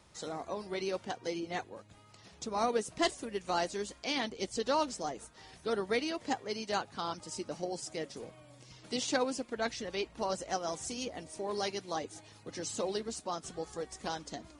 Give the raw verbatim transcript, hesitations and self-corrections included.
on our own Radio Pet Lady Network. Tomorrow is Pet Food Advisors and It's a Dog's Life. Go to radio pet lady dot com to see the whole schedule. This show is a production of Eight Paws L L C and Four-Legged Life, which are solely responsible for its content.